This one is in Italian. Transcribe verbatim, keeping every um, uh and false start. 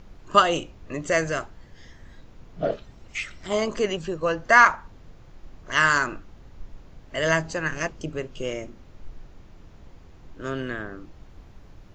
Poi, nel senso, hai anche difficoltà a relazionarti perché non,